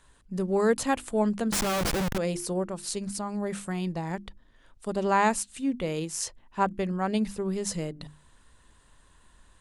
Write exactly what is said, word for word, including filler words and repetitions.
The words had formed themselves into a sort of sing-song refrain that, for the last few days, had been running through his head.